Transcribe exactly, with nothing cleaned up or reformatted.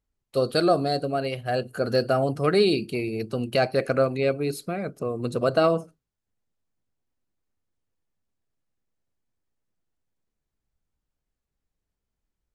तो चलो मैं तुम्हारी हेल्प कर देता हूँ थोड़ी, कि तुम क्या क्या करोगे अभी इसमें तो मुझे बताओ।